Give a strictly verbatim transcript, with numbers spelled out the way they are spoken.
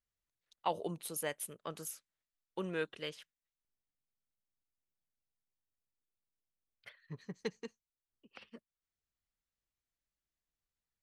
auch umzusetzen. Und das ist unmöglich.